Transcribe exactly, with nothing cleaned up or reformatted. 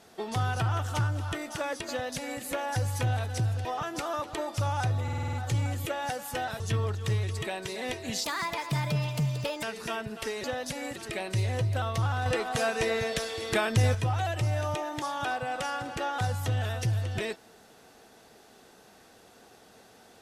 तुम्हारा खांगती कचली ससक वानो पुकाली जी ससक जोड़ते कने इशारा करे खानते चली कने तवार करे कने पर